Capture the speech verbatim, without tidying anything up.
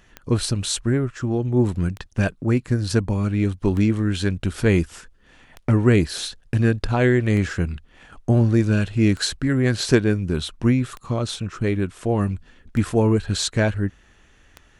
of some spiritual movement that wakens a body of believers into faith, a race, an entire nation, only that he experienced it in this brief, concentrated form before it has scattered.